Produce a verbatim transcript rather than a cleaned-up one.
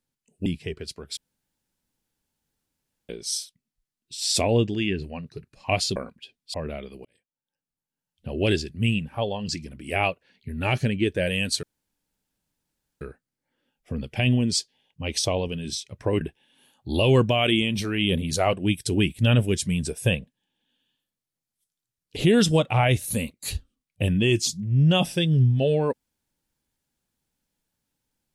D K Pittsburgh as solidly as one could possibly start out of the way. Now, what does it mean? How long is he going to be out? You're not going to get that answer from the Penguins. Mike Sullivan is approached lower body injury, and he's out week to week, none of which means a thing. Here's what I think, and it's nothing more